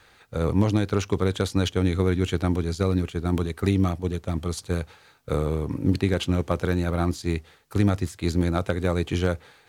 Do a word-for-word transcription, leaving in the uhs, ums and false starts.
Možno je trošku predčasné ešte o nich hovoriť, určite tam bude zeleň, určite tam bude klíma, bude tam proste mitigačné opatrenia v rámci klimatických zmien a tak ďalej. Čiže